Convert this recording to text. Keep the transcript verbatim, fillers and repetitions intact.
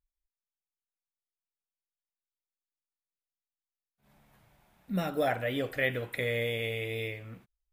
Ma guarda, io credo che